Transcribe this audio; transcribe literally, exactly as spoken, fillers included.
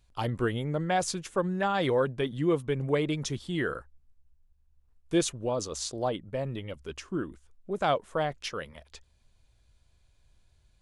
I'm bringing the message from Njord that you have been waiting to hear." This was a slight bending of the truth, without fracturing it.